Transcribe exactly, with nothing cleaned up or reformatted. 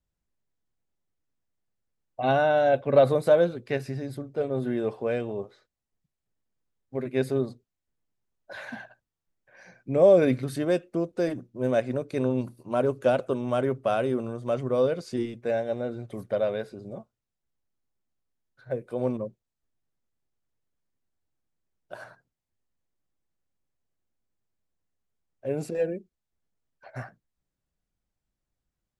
Ah, con razón sabes que así se insultan los videojuegos. Porque esos, no, inclusive tú te, me imagino que en un Mario Kart o en un Mario Party o en un Smash Brothers sí te dan ganas de insultar a veces, ¿no? ¿Cómo no? ¿En serio?